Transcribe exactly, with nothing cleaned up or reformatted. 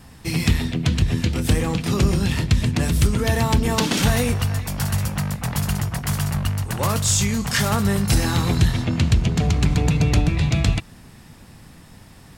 But they don't put that food right on your plate. Watch you coming down.